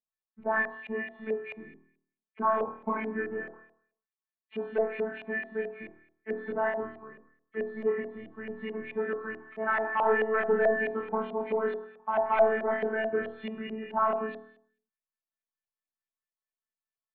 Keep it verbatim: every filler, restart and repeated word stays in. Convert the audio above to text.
Backstreet Mitchie, California River. Just make sure Street Mitchie, it's tobacco free. It's V A C free, even sugar free, and I highly recommend it for personal choice. I highly recommend their C B D powders.